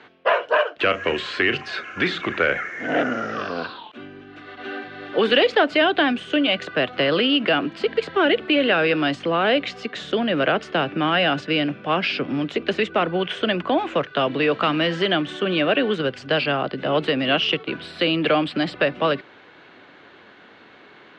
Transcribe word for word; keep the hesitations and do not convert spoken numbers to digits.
Ķerpavs sirds diskutē. Uzreiz tāds jautājums suņa ekspertē Līgam. Cik vispār ir pieļaujamais laiks, cik suni var atstāt mājās vienu pašu, un cik tas vispār būtu sunim komfortabli, jo, kā mēs zinām, suņi jau arī uzvedas dažādi. Daudziem ir atšķirtības sindroms, nespēja palikt